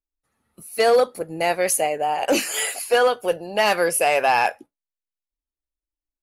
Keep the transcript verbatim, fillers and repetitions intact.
Philip would never say that. Philip would never say that.